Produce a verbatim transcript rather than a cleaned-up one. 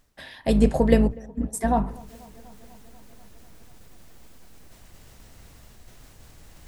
avec des problèmes au cou, et cetera.